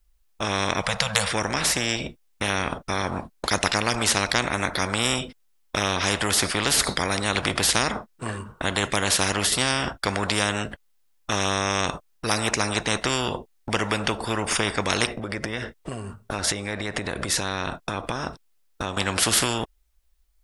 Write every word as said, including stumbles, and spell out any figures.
uh, apa itu deformasi. Ya, um, katakanlah misalkan anak kami uh, hydrocephalus, kepalanya lebih besar hmm. uh, daripada seharusnya, kemudian uh, langit-langitnya itu berbentuk huruf V kebalik begitu ya, hmm. uh, sehingga dia tidak bisa apa uh, minum susu.